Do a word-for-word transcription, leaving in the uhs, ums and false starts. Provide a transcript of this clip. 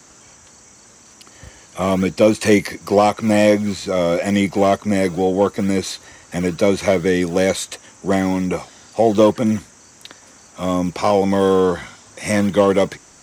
Um, it does take Glock mags. Uh, any Glock mag will work in this, and it does have a last round hold open. Um, polymer handguard up